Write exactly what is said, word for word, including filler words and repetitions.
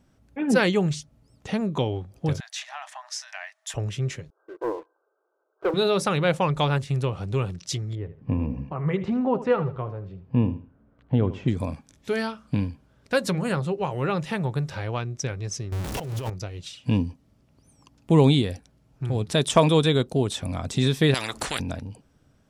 嗯、再用 Tango 或者其他的方式来重新诠释。嗯，我们那时候上礼拜放了高山青之后，很多人很惊艳，嗯，啊，没听过这样的高山青，嗯，很有趣哈、哦。对啊，嗯，但怎么会想说，哇，我让 Tango 跟台湾这两件事情碰撞在一起，嗯，不容易耶。嗯、我在创作这个过程啊，其实非常的困难，